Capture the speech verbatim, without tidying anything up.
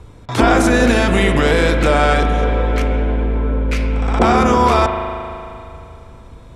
Passing every red light, I know I